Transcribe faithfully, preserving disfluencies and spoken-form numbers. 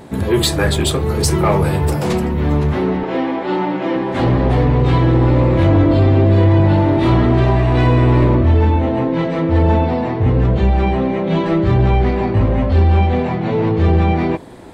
Yksinäisyys on kaikista kauheinta.